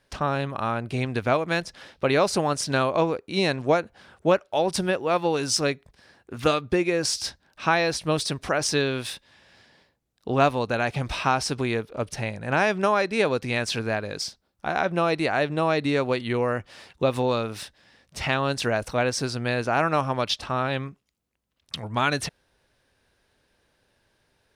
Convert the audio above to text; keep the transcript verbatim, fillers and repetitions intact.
time on game development, but he also wants to know, oh, Ian, what what ultimate level is like the biggest, highest, most impressive level that I can possibly ob- obtain? And I have no idea what the answer to that is. I have no idea. I have no idea what your level of talent or athleticism is. I don't know how much time or monetary